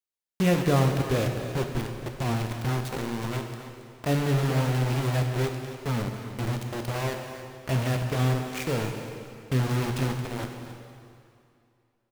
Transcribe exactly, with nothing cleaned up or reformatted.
He had gone to bed, hoping to find counsel in the morning, and in the morning he had waked from his resolve and had gone ashore in the region of